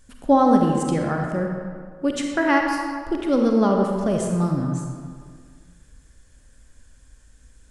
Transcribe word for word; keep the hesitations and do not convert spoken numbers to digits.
Qualities, dear Arthur, which perhaps put you a little out of place among us.